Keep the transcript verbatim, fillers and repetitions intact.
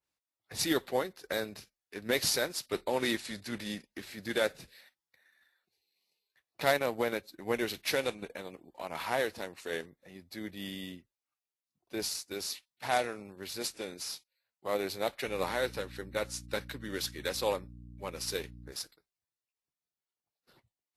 I see your point, and it makes sense, but only if you do the if you do that kind of when it when there's a trend on, on on a higher time frame, and you do the this this pattern resistance while there's an uptrend on a higher time frame. That's that could be risky. That's all I want to say, basically.